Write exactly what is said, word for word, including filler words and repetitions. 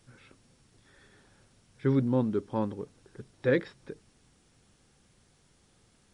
Je vous demande de prendre le texte